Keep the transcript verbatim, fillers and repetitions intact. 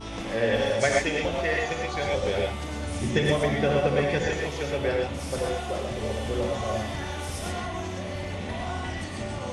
É, mas tem uma que é cem por cento aberta. E tem uma americana também que é cem por cento aberta.